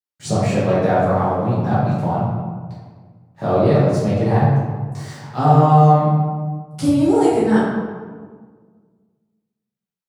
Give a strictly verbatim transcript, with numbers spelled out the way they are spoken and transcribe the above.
some shit like that for Halloween. That'd be fun. Hell yeah, let's make it happen. Um, Can you like not